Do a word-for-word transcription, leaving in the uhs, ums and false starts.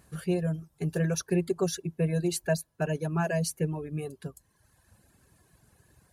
Surgieron entre los críticos y periodistas para llamar a este movimiento.